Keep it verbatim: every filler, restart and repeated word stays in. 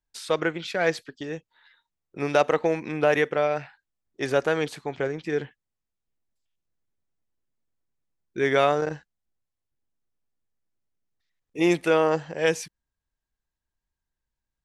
sobra vinte reais, porque não dá para não daria pra exatamente você comprar ela inteira. Legal, né? Então, é, se